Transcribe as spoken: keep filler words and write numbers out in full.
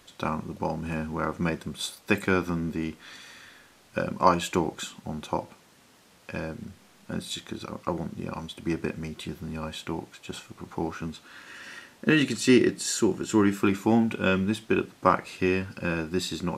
down at the bottom here, where I've made them thicker than the um, eye stalks on top. Um, and it's just because I, I want the arms to be a bit meatier than the eye stalks, just for proportions. And as you can see, it's sort of it's already fully formed. Um, this bit at the back here, uh, this is not